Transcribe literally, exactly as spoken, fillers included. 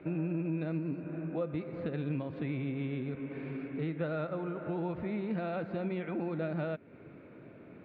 وبئس المصير إذا ألقوا فيها سمعوا لها